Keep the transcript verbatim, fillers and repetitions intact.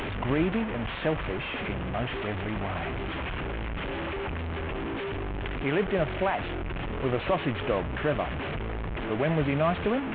greedy and selfish in most every way. He lived in a flat with a sausage dog, Trevor. But when was he nice to him?